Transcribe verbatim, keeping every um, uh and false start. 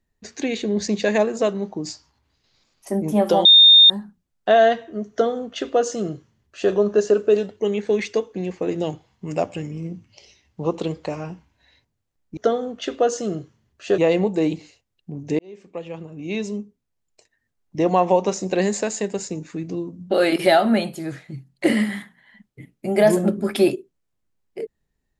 muito triste, eu não me sentia realizado no curso. Você não tinha então, vontade, né? É, então, tipo assim, chegou no terceiro período, pra mim foi o estopim. Eu falei, não, não dá pra mim, vou trancar. Então, tipo assim, cheguei, e aí mudei. Mudei, fui pra jornalismo. Dei uma volta assim, trezentos e sessenta, assim, fui do, Foi, realmente. Engraçado, do... porque